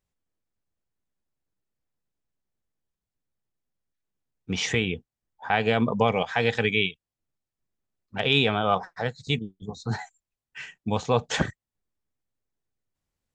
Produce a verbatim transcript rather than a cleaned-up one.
مش فيا. حاجه بره، حاجه خارجيه. ما ايه، ما حاجات كتير. مواصلات. مواصلات.